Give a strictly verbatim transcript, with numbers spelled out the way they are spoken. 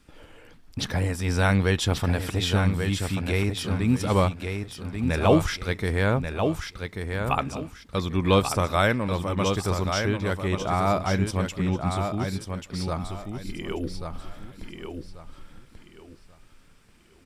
Ich kann jetzt nicht sagen, welcher von der Fläche sagen, wie viel Gates und Dings, aber in der Laufstrecke her, in der Laufstrecke her, Wahnsinn. Also du läufst da rein und auf einmal steht da so ein Schild, ja, Gate A, einundzwanzig Minuten zu Fuß. einundzwanzig Minuten zu Fuß.